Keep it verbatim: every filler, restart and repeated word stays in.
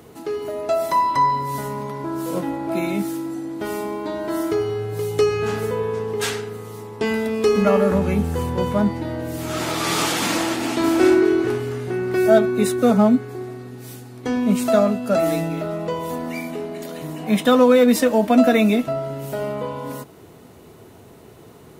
Okay download हो गई, open. अब इसको हम इंस्टॉल कर लेंगे। इंस्टॉल हो गई, अब इसे ओपन करेंगे।